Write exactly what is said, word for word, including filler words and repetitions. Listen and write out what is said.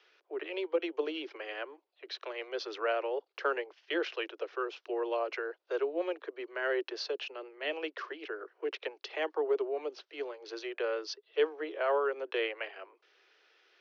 "Would anybody believe, ma'am," exclaimed Missus Rattle, turning fiercely to the first floor lodger, "that a woman could be married to such an unmanly creetur, which can tamper with a woman's feelings as he does every hour in the day, ma'am?"